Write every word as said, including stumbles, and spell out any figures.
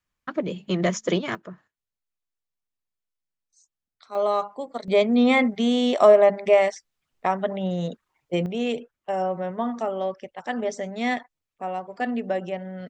Apa deh? Industrinya apa? Kalau aku kerjanya di oil and gas company. Jadi, eee, memang kalau kita kan biasanya kalau aku kan di bagian